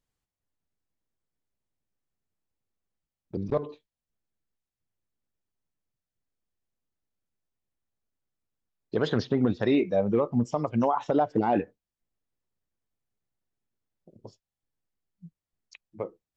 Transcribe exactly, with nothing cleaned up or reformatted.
بالظبط. يا باشا مش نجم الفريق ده دلوقتي متصنف ان هو احسن لاعب في العالم. بس- ب-